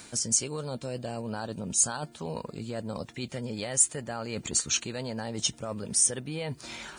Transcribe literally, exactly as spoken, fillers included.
Sasvim sigurno to je da u narednom satu jedno od pitanja jeste da li je prisluškivanje najveći problem Srbije,